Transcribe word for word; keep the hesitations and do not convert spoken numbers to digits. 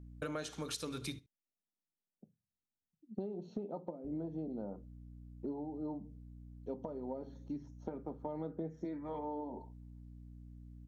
era mais que uma questão de atitude. Sim, sim, opa, imagina, eu, eu, opa, eu acho que isso de certa forma tem sido